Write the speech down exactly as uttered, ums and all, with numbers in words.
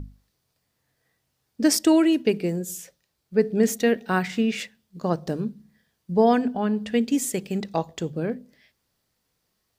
The story begins with Mister Ashish Gautam, born on twenty-second October